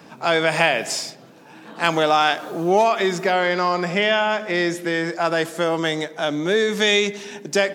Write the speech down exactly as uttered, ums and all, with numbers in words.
overhead. And we're like, what is going on here? Is the, are they filming a movie? Deck